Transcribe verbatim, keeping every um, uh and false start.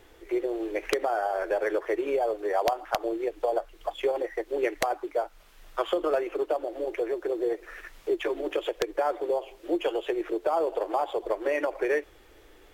tiene un esquema de relojería donde avanza muy bien todas las situaciones, es muy empática. Nosotros la disfrutamos mucho, yo creo que he hecho muchos espectáculos, muchos los he disfrutado, otros más, otros menos, pero es